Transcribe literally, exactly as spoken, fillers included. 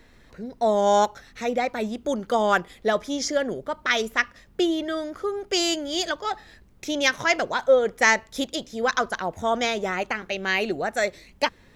เพิ่งออกให้ได้ไปญี่ปุ่นก่อนแล้วพี่เชื่อหนูก็ไปสักปีนึงครึ่งปีอย่างนี้แล้วก็ทีเนี้ยค่อยแบบว่าเออจะคิดอีกทีว่าเอาจะเอาพ่อแม่ย้ายต่างไปไหมหรือว่าจะ